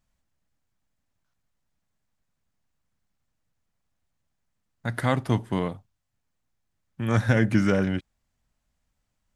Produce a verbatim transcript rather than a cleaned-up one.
Ha, kar topu. Güzelmiş.